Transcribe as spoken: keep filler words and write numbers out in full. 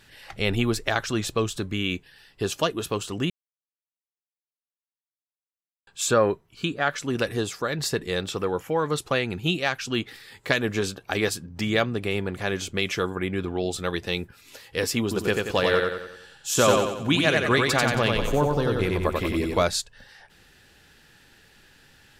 And he was actually supposed to be, his flight was supposed to leave. So he actually let his friend sit in. So there were four of us playing, and he actually kind of just, I guess, D M'd the game and kind of just made sure everybody knew the rules and everything, as he was, was the, fifth, fifth player. player. So, so we, we had, had a great time, time playing a four-player game of Arcadia Quest.